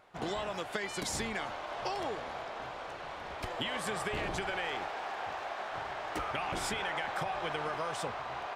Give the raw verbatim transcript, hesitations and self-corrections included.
Blood on the face of Cena. Oh! Uses the edge of the knee. Oh, Cena got caught with the reversal.